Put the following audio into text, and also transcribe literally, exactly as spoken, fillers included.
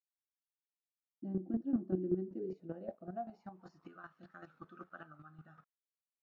La encuentro notablemente visionaria, con una visión positiva acerca del futuro para la humanidad.